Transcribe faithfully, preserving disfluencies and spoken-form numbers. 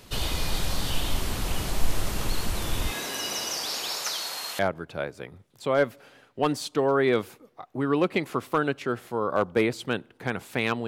Advertising. So I have one story of, we were looking for furniture for our basement kind of family